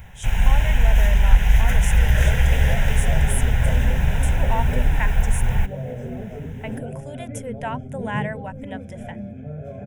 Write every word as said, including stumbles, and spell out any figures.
She pondered whether or not honesty should take the place of deceit, too often practiced in women, and concluded to adopt the latter weapon of defense.